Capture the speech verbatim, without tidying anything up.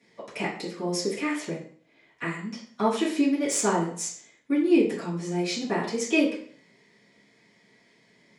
kept, of course, with Catherine, and, after a few minutes' silence, renewed the conversation about his gig.